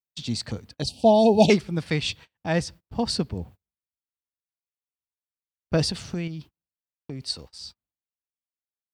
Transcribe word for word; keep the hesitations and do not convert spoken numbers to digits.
is cooked, as far away from the fish as possible. But it's a free food source.